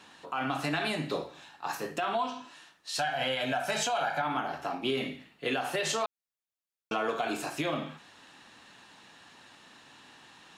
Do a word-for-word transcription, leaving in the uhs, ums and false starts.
Almacenamiento, aceptamos. El acceso a la cámara también. El acceso a la localización.